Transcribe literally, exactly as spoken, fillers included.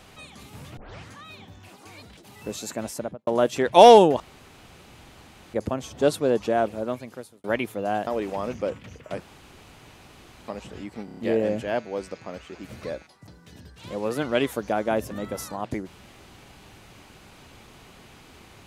Chris just going to set up at the ledge here. Oh! Get punched just with a jab. I don't think Chris was ready for that. Not what he wanted, but I punish that you can get, yeah. and jab was the punish that he could get. It wasn't ready for Gagai to make a sloppy.